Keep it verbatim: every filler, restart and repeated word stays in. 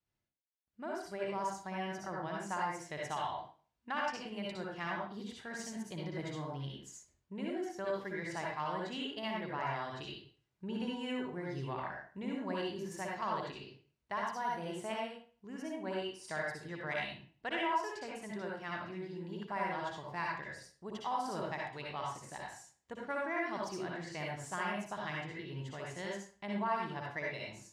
Most weight loss plans are one size fits all, not taking into account each person's individual needs. Noom is built for your psychology and your biology, meeting you where you are. Noom Weight uses psychology. That's why they say losing weight starts with your brain. But it also takes into account your unique biological factors, which also affect weight loss success. The program helps you understand the science behind your eating choices and why you have cravings.